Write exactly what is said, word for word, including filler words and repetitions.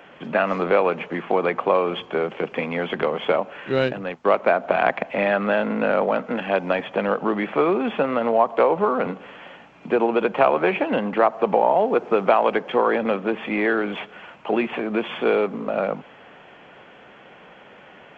down in the village before they closed uh, fifteen years ago or so. Right. And they brought that back and then uh, went and had a nice dinner at Ruby Foo's and then walked over and did a little bit of television and dropped the ball with the valedictorian of this year's police, this uh, uh,